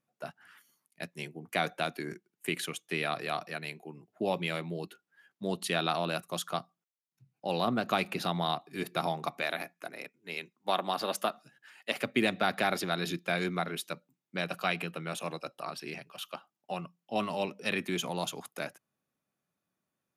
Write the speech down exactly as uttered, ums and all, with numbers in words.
että, että niin kuin käyttäytyy fiksusti ja, ja, ja niin kuin huomioi muut, muut siellä olijat, koska ollaan me kaikki samaa yhtä honkaperhettä, niin, niin varmaan sellaista ehkä pidempää kärsivällisyyttä ja ymmärrystä meiltä kaikilta myös odotetaan siihen, koska on, on erityisolosuhteet.